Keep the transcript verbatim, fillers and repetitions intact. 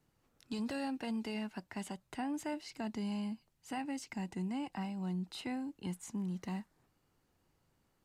윤도현 밴드 박하사탕 세이비지 가든의, 세이비지 가든의 I Want You 였습니다.